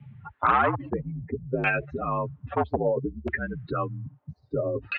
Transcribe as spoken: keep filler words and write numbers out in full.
I think that, um, first of all, this is the kind of dumb stuff